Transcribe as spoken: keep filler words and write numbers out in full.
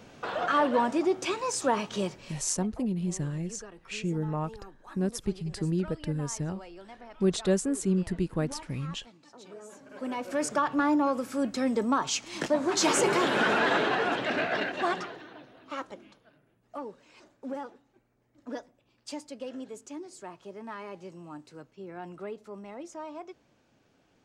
I wanted a tennis racket. There's something in his eyes, she remarked, not speaking to me but to herself, which doesn't seem to be quite strange. When I first got mine, all the food turned to mush. But when Jessica... What happened? Oh, well, well, Chester gave me this tennis racket, and I, I didn't want to appear ungrateful, Mary, so I had to...